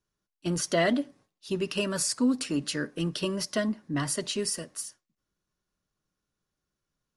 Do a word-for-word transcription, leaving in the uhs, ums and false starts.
Instead, he became a schoolteacher in Kingston, Massachusetts.